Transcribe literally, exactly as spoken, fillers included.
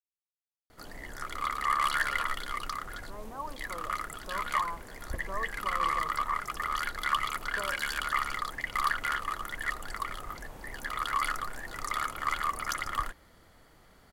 I know we told us to go fast, to go slow, to go fast. But